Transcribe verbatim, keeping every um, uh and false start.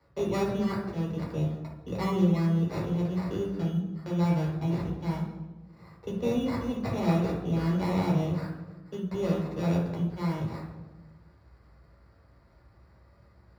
It was not noticed. The only one that he had received from her mother as she passed. The things he had cherished beyond all others, his guilt, guilt, and pride.